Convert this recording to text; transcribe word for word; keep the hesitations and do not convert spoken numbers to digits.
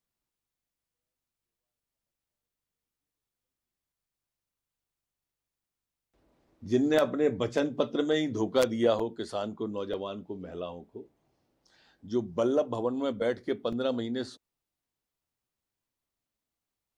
जिनने अपने वचन पत्र में ही धोखा दिया हो किसान को, नौजवान को, महिलाओं को, जो बल्लभ भवन में बैठ के पंद्रह महीने